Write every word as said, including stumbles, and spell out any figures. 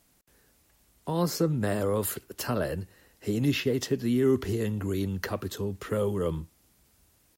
As the mayor of Tallinn, he initiated the European Green Capital Programme.